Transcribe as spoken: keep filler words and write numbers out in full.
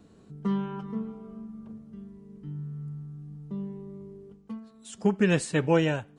Skupile se boje